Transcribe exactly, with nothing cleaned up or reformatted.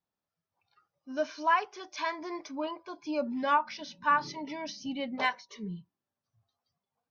The flight attendant winked at the obnoxious passenger seated next to me.